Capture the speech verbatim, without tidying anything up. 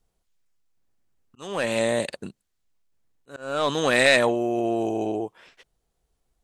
Não é. Não, não é. O